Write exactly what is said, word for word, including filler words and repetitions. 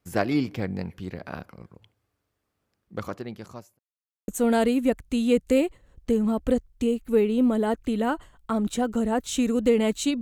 ذلیل کردن پیر عقل رو، به خاطر اینکه خواست वाचवणारी व्यक्ती येते तेव्हा प्रत्येक वेळी मला तिला आमच्या घरात शिरू देण्याची